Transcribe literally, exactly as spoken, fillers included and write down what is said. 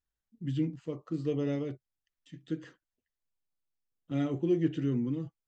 Bizim ufak kızla beraber çıktık. Ha, okula götürüyorum bunu.